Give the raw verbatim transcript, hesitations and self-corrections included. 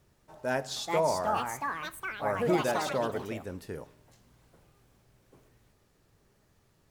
that star, that star, that star. or who, who that star, star would lead them to.